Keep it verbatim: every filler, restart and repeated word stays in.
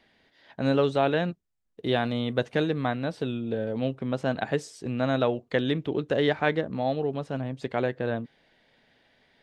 انا لو زعلان يعني بتكلم مع الناس اللي ممكن مثلا احس ان انا لو اتكلمت وقلت اي حاجه ما عمره مثلا هيمسك عليا كلام.